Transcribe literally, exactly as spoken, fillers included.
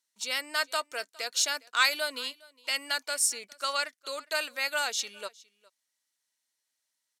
जेन्ना तो प्रत्यक्षांत आयलो न्ही तेन्ना तो सीट कवर टोटल वेगळो आशिल्लो.